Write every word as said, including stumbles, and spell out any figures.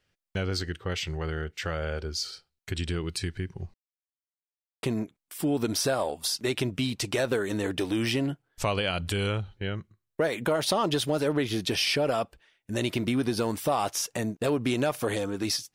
That is a good question, whether a triad is, could you do it with two people? Can fool themselves. They can be together in their delusion. Folie à deux, yeah. Right. Garcon just wants everybody to just shut up, and then he can be with his own thoughts, and that would be enough for him, at least